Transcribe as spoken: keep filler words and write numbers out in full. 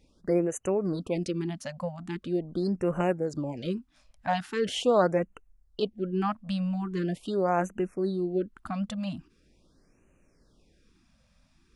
Davis told me twenty minutes ago that you had been to her this morning. I felt sure that it would not be more than a few hours before you would come to me.